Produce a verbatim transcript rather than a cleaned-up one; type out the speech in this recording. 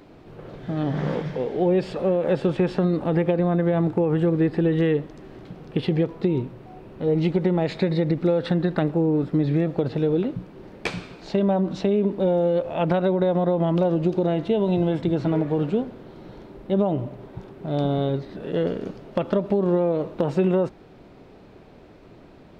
OS association ଅଧିକାରୀମାନେ ବି ଆମକୁ ଅଭିଯୋଗ ଦେଇଥିଲେ ଯେ କିଛି ବ୍ୟକ୍ତି ଏକ୍ଜିକ୍ୟୁଟିଭ୍ ମାଜିଷ୍ଟ୍ରେଟ୍ ଯେ ଡିପ୍ଲୟ ଅଛନ୍ତି ତାଙ୍କୁ ମିସବିହେଭ୍ କରିଥିଲେ ବୋଲି ସେଇ ସେଇ ଆଧାରରେ ଗୋଟେ ଆମର ମାମଲା ରୁଜୁ କରାହେଇଛି ଏବଂ ଇନଭେଷ୍ଟିଗେସନ୍ ଆମେ କରୁଛୁ ଏବଂ ପାତ୍ରପୁର ତହସିଲର